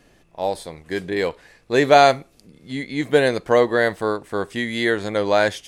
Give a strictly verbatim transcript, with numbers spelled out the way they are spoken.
Awesome. Good deal. Levi, you, you've been in the program for, for a few years. I know last